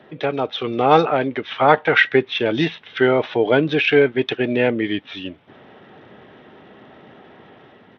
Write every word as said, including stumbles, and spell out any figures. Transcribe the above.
international ein gefragter Spezialist für forensische Veterinärmedizin.